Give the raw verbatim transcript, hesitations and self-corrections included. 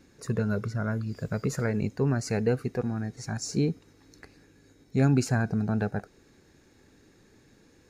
sudah nggak bisa lagi. Tetapi selain itu masih ada fitur monetisasi yang bisa teman-teman dapat.